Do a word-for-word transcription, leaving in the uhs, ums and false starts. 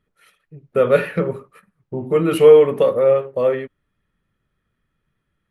تمام. وكل شوية يقول له ط- آه، طيب.